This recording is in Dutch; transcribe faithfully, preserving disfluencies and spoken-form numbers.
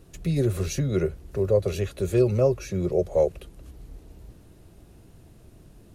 Spieren verzuren doordat er zich te veel melkzuur ophoopt.